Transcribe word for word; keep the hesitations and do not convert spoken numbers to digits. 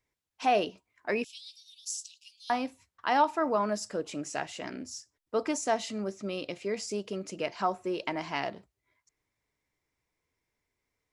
Hey, are you feeling a little stuck in life? I offer wellness coaching sessions. Book a session with me if you're seeking to get healthy and ahead.